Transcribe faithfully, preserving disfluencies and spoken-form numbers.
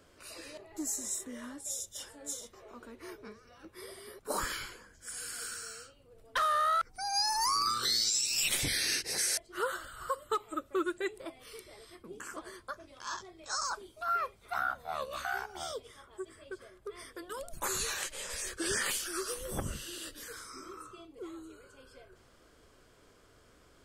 This is the okay.